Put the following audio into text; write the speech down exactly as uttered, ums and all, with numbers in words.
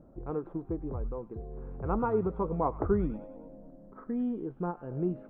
Under two fifty, like, don't get it. And I'm not even talking about Creed. Creed is not a niche